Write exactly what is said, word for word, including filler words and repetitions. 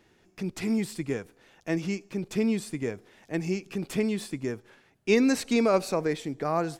continues to give, and he continues to give, and he continues to give. In the schema of salvation, God is